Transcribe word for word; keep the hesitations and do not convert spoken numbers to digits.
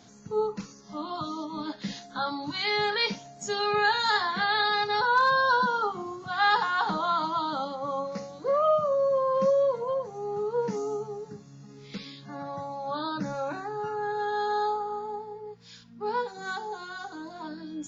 Ooh, ooh, I'm willing to run. Oh, oh, ooh, I wanna run, run.